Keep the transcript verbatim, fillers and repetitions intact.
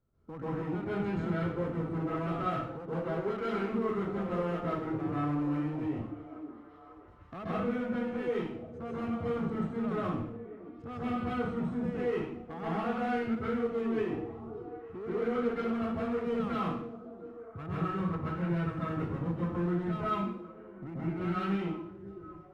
ఒక institution airport వచ్చిన తర్వాత ఒక ఊళ్ళో రెండు ఊళ్ళు వచ్చిన తర్వాత అభివృద్ధి ప్రారంభమైంది. అభివృద్ధి సంపద సృష్టించడం, సంపద సృష్టిస్తే ఆదాయం పెరుగుతుంది. ఈరోజు ఇక్కడ మనం పనులు చేస్తాం, పనులను పక్కన ప్రభుత్వం పనులు చేస్తాం. వీటిని కానీ